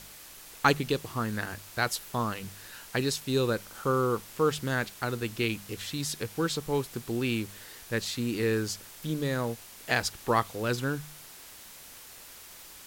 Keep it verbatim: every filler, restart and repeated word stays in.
I could get behind that. That's fine. I just feel that her first match out of the gate, if she's, if we're supposed to believe that she is female-esque Brock Lesnar,